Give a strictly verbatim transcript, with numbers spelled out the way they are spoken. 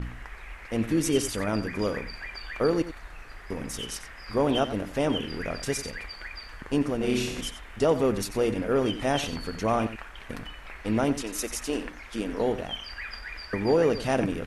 Enthusiasts around the globe. Early influences. Growing up in a family with artistic inclinations, Delvaux displayed an early passion for drawing. In nineteen sixteen, he enrolled at the Royal Academy of